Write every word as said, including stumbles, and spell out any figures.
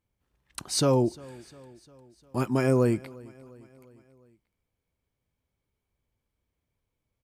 So, my, my like,